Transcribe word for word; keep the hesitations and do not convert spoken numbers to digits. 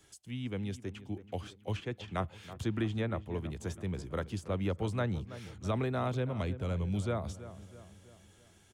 ve městečku Ošečna, přibližně na polovině cesty mezi Vratislaví a Poznaní. Za mlynářem, majitelem muzea